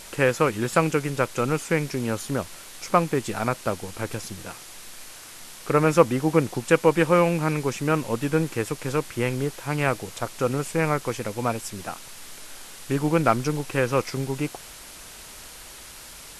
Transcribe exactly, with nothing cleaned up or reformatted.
태에서 일상적인 작전을 수행 중이었으며 추방되지 않았다고 밝혔습니다. 그러면서 미국은 국제법이 허용하는 곳이면 어디든 계속해서 비행 및 항해하고 작전을 수행할 것이라고 말했습니다. 미국은 남중국해에서 중국이